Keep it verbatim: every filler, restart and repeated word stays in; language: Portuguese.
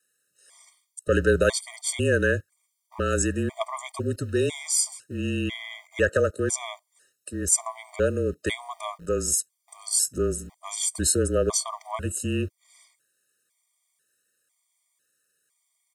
com a liberdade que ele tinha, né? Mas ele aproveitou muito bem isso. E, e aquela coisa que, se eu não me engano, tem uma das, das, das instituições lá da Sorbonne que